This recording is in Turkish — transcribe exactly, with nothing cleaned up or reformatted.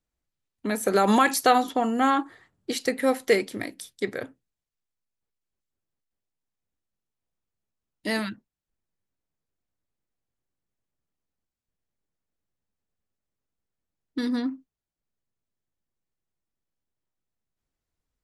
Mesela maçtan sonra işte köfte ekmek gibi. Evet. Hı hı.